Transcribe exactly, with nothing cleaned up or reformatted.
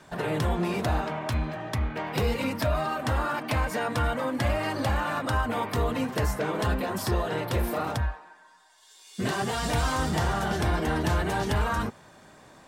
Non mi va e ritorno a casa, mano nella mano, con in testa una canzone che fa na na na na na na na na.